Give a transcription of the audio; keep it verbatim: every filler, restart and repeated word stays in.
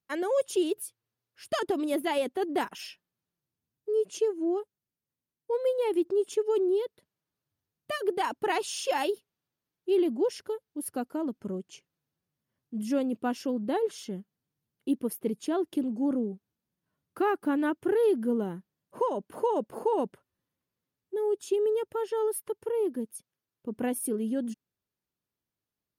а научить. Что ты мне за это дашь?» «Ничего. У меня ведь ничего нет». «Тогда прощай!» И лягушка ускакала прочь. Джонни пошел дальше и повстречал кенгуру. Как она прыгала! Хоп-хоп-хоп! «Научи меня, пожалуйста, прыгать», — попросил ее Джонни.